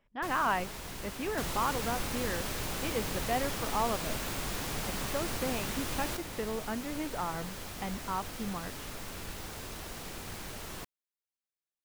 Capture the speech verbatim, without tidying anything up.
Not I. If you are bottled up here, it is the better for all of us." And so saying, he tucked his fiddle under his arm, and off he marched.